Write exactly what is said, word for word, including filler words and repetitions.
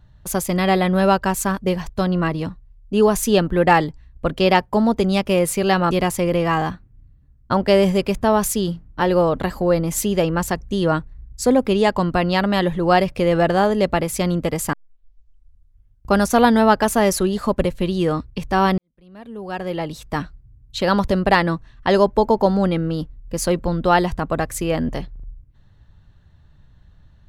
a cenar a la nueva casa de Gastón y Mario. Digo así en plural, porque era como tenía que decirle a mamá que era segregada. Aunque desde que estaba así, algo rejuvenecida y más activa, solo quería acompañarme a los lugares que de verdad le parecían interesantes. Conocer la nueva casa de su hijo preferido estaba en el primer lugar de la lista. Llegamos temprano, algo poco común en mí, que soy puntual hasta por accidente.